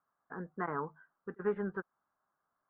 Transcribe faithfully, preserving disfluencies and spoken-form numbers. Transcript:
and nail were divisions of